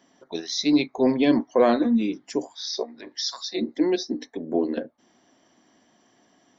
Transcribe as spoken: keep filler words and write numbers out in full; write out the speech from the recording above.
akked sin n yikumya imeqqranen i yettuxeṣṣen deg useqsi n tmes n tkebbunan.